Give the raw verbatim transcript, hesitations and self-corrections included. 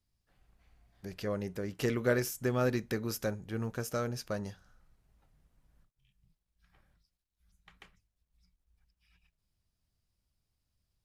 Ve qué bonito. ¿Y qué lugares de Madrid te gustan? Yo nunca he estado en España.